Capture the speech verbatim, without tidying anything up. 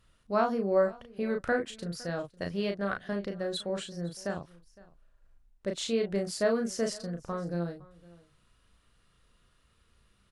While he worked, he reproached himself that he had not hunted those horses himself. But she had been so insistent upon going.